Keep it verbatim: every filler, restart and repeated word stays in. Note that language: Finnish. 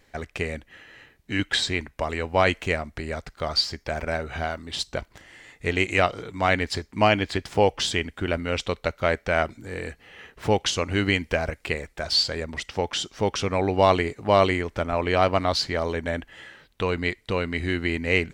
jälkeen yksin paljon vaikeampi jatkaa sitä räyhäämistä. Eli ja mainitsit, mainitsit Foxin, kyllä myös totta kai tämä Fox on hyvin tärkeä tässä, ja musta Fox, Fox on ollut vaali, vaali-iltana, oli aivan asiallinen, toimi, toimi hyvin, ei,